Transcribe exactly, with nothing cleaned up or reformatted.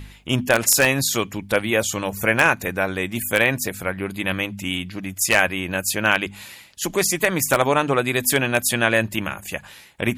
In tal senso, tuttavia, sono frenate dalle differenze fra gli ordinamenti giudiziari nazionali. Su questi temi sta lavorando la Direzione Nazionale Antimafia.